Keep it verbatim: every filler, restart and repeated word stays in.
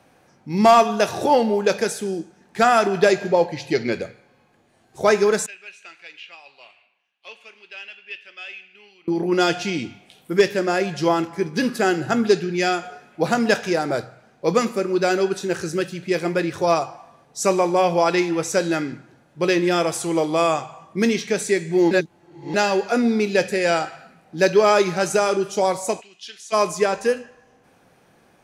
ماڵ لە خۆم و لە کەس و کار و دایک و باوکی شتێک نەدا. خوای گەورە سەربەرزتان کە ئینشاءالله ئەو فەرمودانە ببێتە مای نور و ڕووناکی، ببێتە مای جوانکردنتان هەم لە دنیا و هەم لە قیامەت، و بەم فەرمودانەوە بچنە خزمەتی پێغەمبەری خوا صلی الله عليه وسلم، بڵێن یا رسول الله منیش کەسێک بووم ناو ئەم میلەتەیە لە دوای هەزار و چوارسەد و چل ساڵ زیاتر